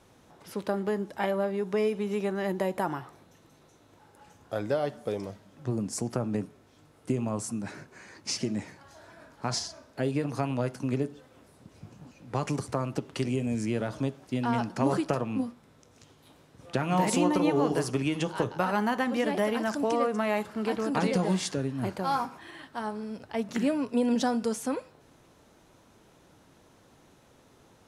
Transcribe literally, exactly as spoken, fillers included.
Sultanbent I love you baby деген әнді айта ма? Әлде айтпай ма? Бүгін Sultanbent дем алысында кішкене. Әйгерім ханым айтқым келеді. Батылдық танытып келгеніңізге рахмет. Енді мен талаптарым жаңа ауысып отыр ғой, ол қыз білген жоқ қой. Бағанадан бері Дарина қоймай айтқым келіп отыр. Айта қойшы, Дарина. Әйгерім менің жан досым.